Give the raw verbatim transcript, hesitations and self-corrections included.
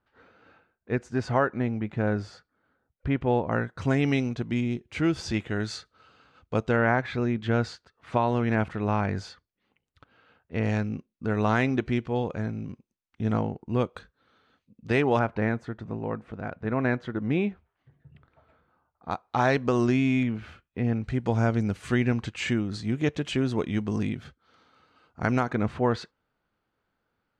It's disheartening because people are claiming to be truth seekers, but they're actually just following after lies. And they're lying to people, and, you know, look, they will have to answer to the Lord for that. They don't answer to me. I, I believe in people having the freedom to choose. You get to choose what you believe. I'm not going to force